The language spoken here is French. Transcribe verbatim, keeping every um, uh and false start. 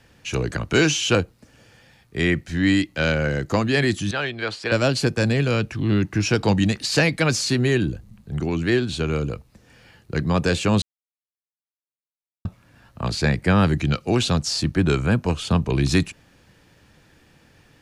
sur le campus. Et puis, euh, combien d'étudiants à l'Université Laval cette année, là, tout, tout ça combiné? cinquante-six mille. Une grosse ville, ça, là. là. L'augmentation en cinq ans, avec une hausse anticipée de vingt pour cent pour les étudiants.